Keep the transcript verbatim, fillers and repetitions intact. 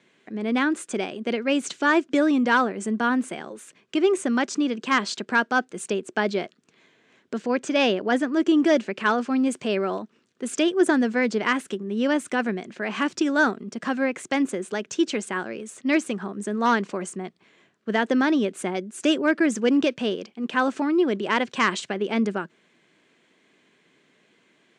The government announced today that it raised five billion dollars in bond sales, giving some much-needed cash to prop up the state's budget. Before today, it wasn't looking good for California's payroll. The state was on the verge of asking the U S government for a hefty loan to cover expenses like teacher salaries, nursing homes, and law enforcement. Without the money, it said, state workers wouldn't get paid, and California would be out of cash by the end of October.